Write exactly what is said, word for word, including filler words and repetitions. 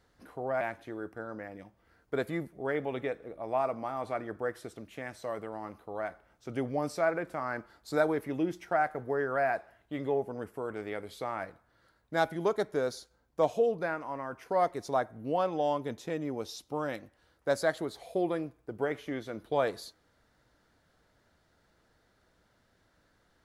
correct your repair manual. But if you were able to get a lot of miles out of your brake system, chances are they're on correct. So do one side at a time, so that way if you lose track of where you're at, you can go over and refer to the other side. Now if you look at this, the hold down on our truck, it's like one long continuous spring. That's actually what's holding the brake shoes in place.